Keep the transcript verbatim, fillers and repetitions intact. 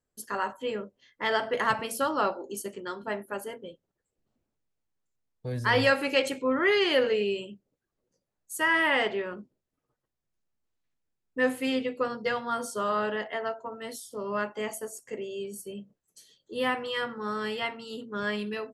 os calafrios. Aí ela, ela pensou logo, isso aqui não vai me fazer bem. Pois Aí é. eu fiquei tipo, really? Sério? Meu filho, quando deu umas horas, ela começou a ter essas crises. E a minha mãe, e a minha irmã, e meu